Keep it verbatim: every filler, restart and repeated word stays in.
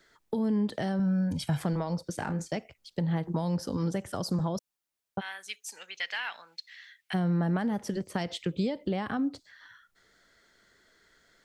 Und ähm, ich war von morgens bis abends weg. Ich bin halt morgens um sechs aus dem Haus, war siebzehn Uhr wieder da. Und ähm, mein Mann hat zu der Zeit studiert, Lehramt.